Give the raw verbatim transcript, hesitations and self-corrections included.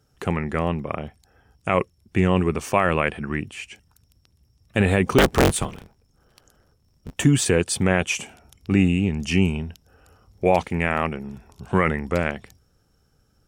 come and gone by, out beyond where the firelight had reached. And it had clear prints on it. The two sets matched Lee and Jean, walking out and running back.